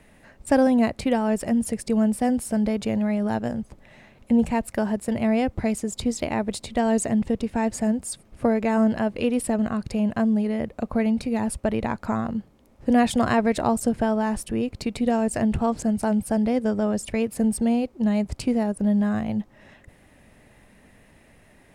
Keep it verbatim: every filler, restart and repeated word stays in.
settling at two dollars and sixty-one cents Sunday, January eleventh. In the Catskill-Hudson area, prices Tuesday averaged two dollars and fifty-five cents for a gallon of eighty-seven octane unleaded, according to gas buddy dot com. The national average also fell last week to two dollars and twelve cents on Sunday, the lowest rate since May ninth, two thousand nine.